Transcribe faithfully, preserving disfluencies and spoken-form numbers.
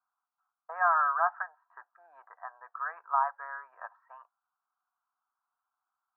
They are a reference to Bede and the Great Library of Saint